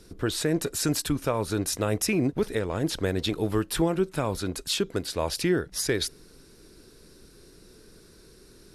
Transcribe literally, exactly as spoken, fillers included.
percent since two thousand nineteen, with airlines managing over two hundred thousand shipments last year, says